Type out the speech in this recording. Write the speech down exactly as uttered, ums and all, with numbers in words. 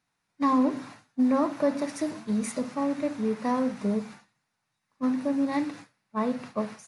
Now, no projection is appointed without the concomitant right of